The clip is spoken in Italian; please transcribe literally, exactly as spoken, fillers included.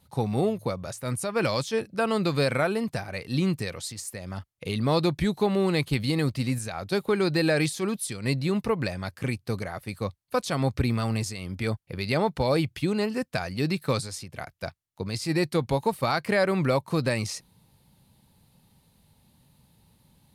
comunque abbastanza veloce da non dover rallentare l'intero sistema. E il modo più comune che viene utilizzato è quello della risoluzione di un problema crittografico. Facciamo prima un esempio e vediamo poi più nel dettaglio di cosa si tratta. Come si è detto poco fa, creare un blocco da inserire